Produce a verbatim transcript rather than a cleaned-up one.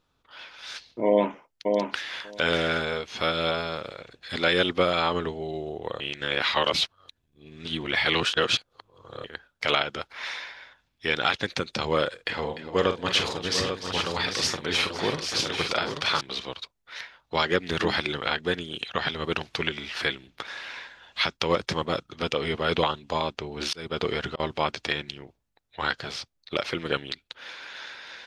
اه. اه. آه فالعيال بقى عملوا يعني حرس واللي حلوش دوشة كالعادة. يعني عارف انت انت هو هو مجرد ماتش خماسي، وانا واحد اصلا ماليش في الكورة، بس انا كنت قاعد متحمس برضه. وعجبني الروح اللي عجباني الروح اللي ما بينهم طول الفيلم. حتى وقت ما بد- بدأوا يبعدوا عن بعض، وازاي بدأوا يرجعوا لبعض تاني و- وهكذا. لا، فيلم جميل.